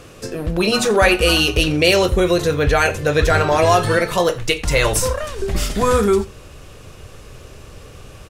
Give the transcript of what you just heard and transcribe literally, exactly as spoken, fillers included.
We need to write a, a male equivalent to the vagina, the vagina monologues. We're gonna call it Dick Tales. Woohoo.